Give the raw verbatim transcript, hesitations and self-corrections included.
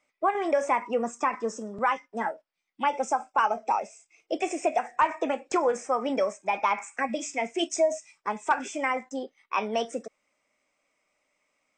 One Windows app you must start using right now. Microsoft Power Toys. It is a set of ultimate tools for Windows that adds additional features and functionality and makes it